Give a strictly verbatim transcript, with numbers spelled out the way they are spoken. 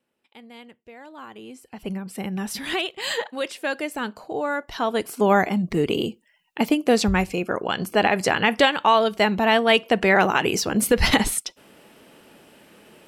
And then Barellatti's, I think I'm saying that's right, which focus on core, pelvic floor, and booty. I think those are my favorite ones that I've done. I've done all of them, but I like the Barellatti's ones the best.